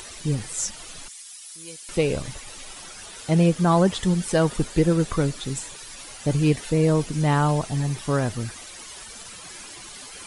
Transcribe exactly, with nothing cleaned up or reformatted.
Yes, he had failed, and he acknowledged to himself with bitter reproaches that he had failed now and forever.